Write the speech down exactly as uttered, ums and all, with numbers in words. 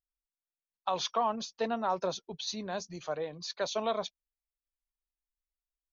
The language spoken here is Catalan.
Els cons tenen altres opsines diferents que són la respiració, la respiració,